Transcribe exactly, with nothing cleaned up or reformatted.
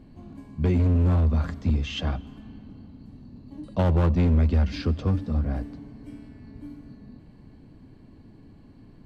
به این ناوقتی شب آبادی مگر شتر دارد؟